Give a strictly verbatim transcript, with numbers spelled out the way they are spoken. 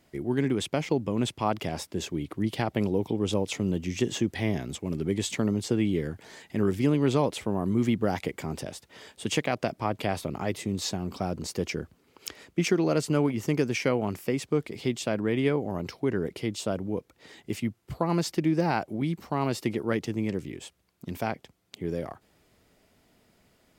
We're going to do a special bonus podcast this week, recapping local results from the Jiu-Jitsu Pans, one of the biggest tournaments of the year, and revealing results from our movie bracket contest. So check out that podcast on iTunes, SoundCloud, and Stitcher. Be sure to let us know what you think of the show on Facebook at Cageside Radio or on Twitter at Cageside Whoop. If you promise to do that, we promise to get right to the interviews. In fact, here they are.